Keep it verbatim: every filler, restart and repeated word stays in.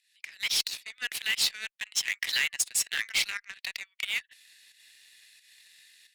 Vielleicht, wie man vielleicht hört, bin ich ein kleines bisschen angeschlagen nach der D O G.